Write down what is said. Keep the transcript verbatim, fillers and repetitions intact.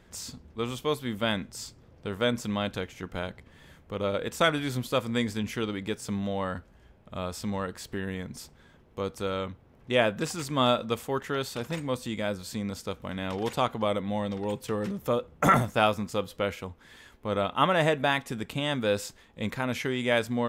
Those are supposed to be vents. They're vents in my texture pack. But uh, it's time to do some stuff and things to ensure that we get some more, uh, some more experience. But uh, yeah, this is my the fortress. I think most of you guys have seen this stuff by now. We'll talk about it more in the World Tour, the th thousand sub special. But uh, I'm gonna head back to the canvas and kind of show you guys more